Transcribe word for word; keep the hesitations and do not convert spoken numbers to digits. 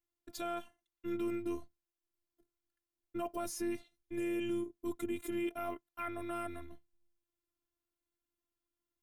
cha ndụ ndụ nọkwasị n'elu okirikiri anụnụ anụnụ.